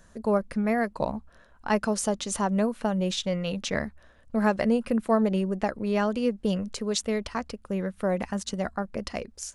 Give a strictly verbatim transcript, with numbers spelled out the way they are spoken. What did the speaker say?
or chimerical. I call such as have no foundation in nature, nor have any conformity with that reality of being to which they are tactically referred as to their archetypes.